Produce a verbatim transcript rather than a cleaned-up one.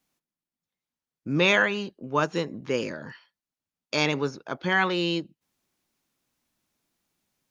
Mary wasn't there, and it was apparently